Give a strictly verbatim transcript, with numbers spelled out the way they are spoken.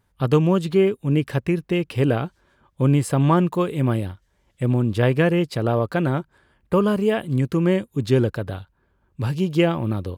ᱟᱫᱚ ᱢᱚᱸᱡᱽᱜᱮ ᱩᱱᱤ ᱠᱷᱟᱹᱛᱤᱨ ᱛᱮ ᱠᱷᱮᱞᱟ ᱩᱱᱤ ᱥᱚᱱᱢᱟᱱ ᱠᱚ ᱮᱢᱟᱭᱟ ᱮᱢᱚᱱ ᱡᱟᱭᱜᱟ ᱨᱮᱭ ᱪᱟᱞᱟᱣ ᱟᱠᱟᱱᱟ ᱴᱚᱞᱟ ᱨᱮᱭᱟᱜ ᱧᱩᱛᱩᱢᱮ ᱩᱡᱡᱚᱞ ᱟᱠᱟᱫᱟ ᱾ ᱵᱷᱟᱹᱜᱤ ᱜᱮᱭᱟ ᱚᱱᱟ ᱫᱚ ᱾